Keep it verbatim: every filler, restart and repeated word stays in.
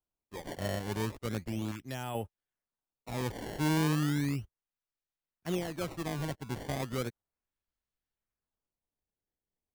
Uh, it is going to be, now, I assume, I mean, I guess we don't have to decide yet